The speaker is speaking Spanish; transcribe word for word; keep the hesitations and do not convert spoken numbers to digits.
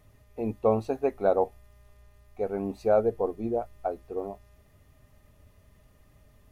Entonces declaró que renunciaba de por vida al trono.